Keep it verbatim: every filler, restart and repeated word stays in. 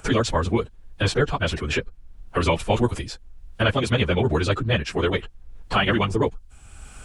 three large spars of wood, and a spare topmast or two of the ship. I resolved to fall to work with these, and I flung as many of them overboard as I could manage for their weight, tying every one with a rope.